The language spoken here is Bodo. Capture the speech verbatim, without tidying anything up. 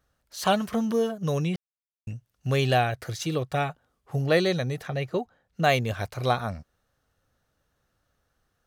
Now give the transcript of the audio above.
सानफ्रोमबो न'नि सोरगिदिं मैला थोरसि-लथा हुंलायलायनानै थानायखौ नायनो हाथारला आं।